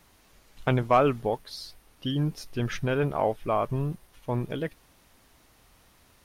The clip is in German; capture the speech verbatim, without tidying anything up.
Eine Wallbox dient dem schnellen Aufladen von Elektrogeräten.